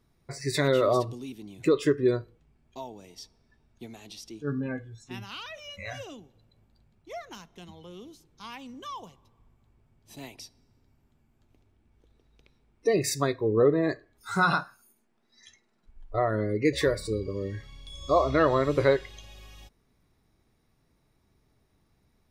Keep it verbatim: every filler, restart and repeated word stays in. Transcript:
He's trying to um, believe in you. Guilt trip you. Always, Your Majesty. Your Majesty. And I yeah. knew. You're not gonna lose. I know it. Thanks. Thanks, Michael Rodent. Ha. Alright, get your ass to the door. Oh, another one. What the heck?